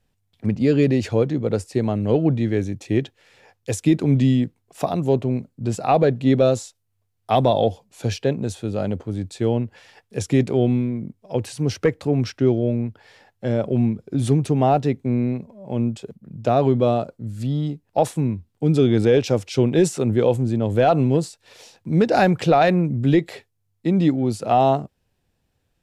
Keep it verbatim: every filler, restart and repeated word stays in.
Mit ihr rede ich heute über das Thema Neurodiversität. Es geht um die Verantwortung des Arbeitgebers, aber auch Verständnis für seine Position. Es geht um Autismus-Spektrum-Störungen, äh, um Symptomatiken und darüber, wie offen unsere Gesellschaft schon ist und wie offen sie noch werden muss. Mit einem kleinen Blick in die U S A.